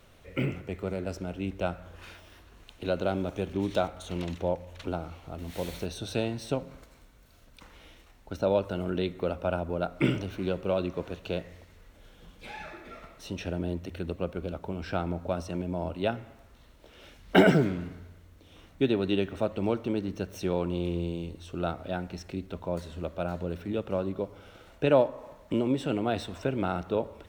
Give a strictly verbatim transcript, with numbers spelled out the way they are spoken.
Pecorella smarrita e la dramma perduta sono un po' la, hanno un po' lo stesso senso. Questa volta non leggo la parabola del figlio prodigo perché sinceramente credo proprio che la conosciamo quasi a memoria. Io devo dire che ho fatto molte meditazioni sulla, e anche scritto cose sulla parabola del figlio prodigo, però non mi sono mai soffermato,